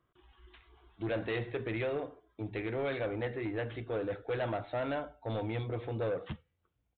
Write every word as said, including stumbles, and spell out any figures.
Durante este periodo integró el gabinete didáctico de la Escuela Massana como miembro fundador.